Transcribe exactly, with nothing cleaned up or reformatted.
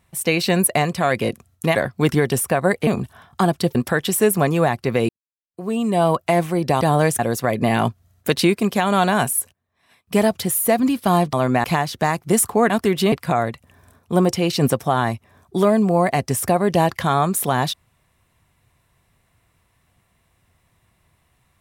stations, and Target. Now, with your Discover in on up to purchases when you activate. We know every dollar matters right now, but you can count on us. Get up to seventy-five dollars cash back this quarter through June card. Limitations apply. Learn more at discover.com slash